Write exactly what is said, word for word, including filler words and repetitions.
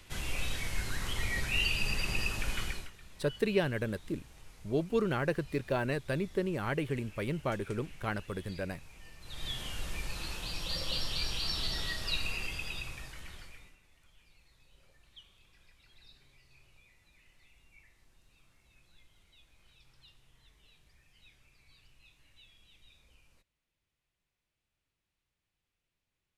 சத்ரியா நடனத்தில் ஒவ்வொரு நாடகத்திற்கான தனித்தனி ஆடைகளின் பயன்பாடுகளும் காணப்படுகின்றன.